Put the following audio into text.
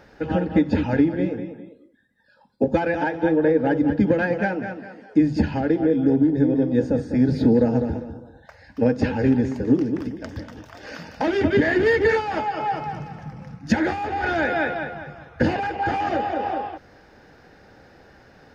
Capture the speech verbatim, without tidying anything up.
खड़ के झाड़ी में ओकारे आज तो बड़े राजनीति बढ़ाए कान इस झाड़ी में लोबिन है मतलब जैसा शेर सो रहा था वह झाड़ी ने जरूर अभी देवी के जगह पर खबरदार